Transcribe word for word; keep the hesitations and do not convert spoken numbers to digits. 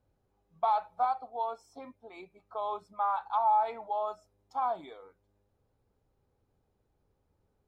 But that was simply because my eye was tired.